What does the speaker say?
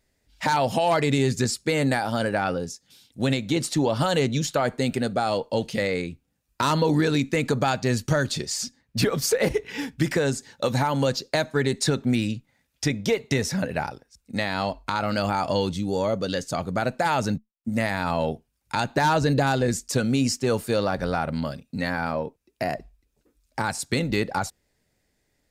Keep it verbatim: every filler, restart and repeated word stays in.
how hard it is to spend that one hundred dollars. When it gets to one hundred, you start thinking about, okay, I'm going to really think about this purchase. You know what I'm saying? Because of how much effort it took me to get this one hundred dollars. Now, I don't know how old you are, but let's talk about one thousand dollars. Now, one thousand dollars to me still feel like a lot of money. Now, at I spend it. I